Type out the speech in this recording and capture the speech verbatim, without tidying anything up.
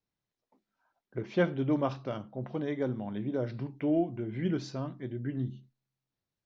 Le fief de Dommartin comprenait également les villages d'Outot, de Vuillessin et de Buny.